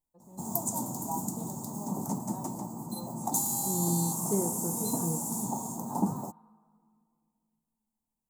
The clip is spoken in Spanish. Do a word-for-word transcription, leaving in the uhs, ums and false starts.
Mm, sí, eso sí es cierto.